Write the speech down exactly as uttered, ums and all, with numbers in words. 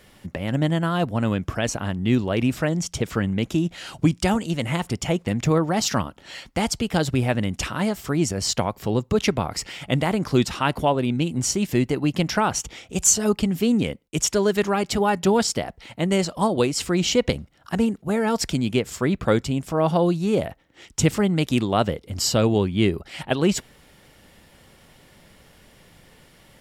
Bannerman and I want to impress our new lady friends, Tiffer and Mickey. We don't even have to take them to a restaurant. That's because we have an entire freezer stocked full of ButcherBox, and that includes high-quality meat and seafood that we can trust. It's so convenient. It's delivered right to our doorstep, and there's always free shipping. I mean, where else can you get free protein for a whole year? Tiffer and Mickey love it, and so will you. At least